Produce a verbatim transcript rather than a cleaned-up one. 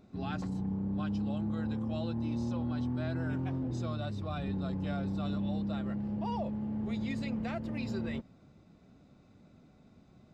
lasts much longer. The quality is so much better. So that's why it's like, yeah, it's not an old timer. Oh, we're using that reasoning.